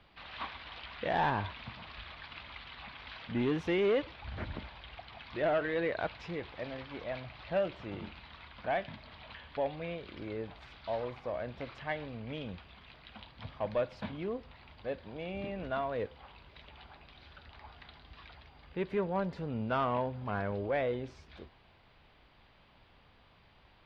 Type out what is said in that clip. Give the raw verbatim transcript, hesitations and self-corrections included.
Yeah. Do you see it? They are really active, energy, and healthy, right? For me, it's also entertaining me. How about you? Let me know it. If you want to know my ways to